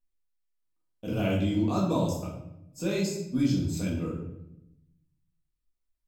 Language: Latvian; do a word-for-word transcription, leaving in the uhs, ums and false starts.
Raidījumu atbalsta Ceis Vision Center.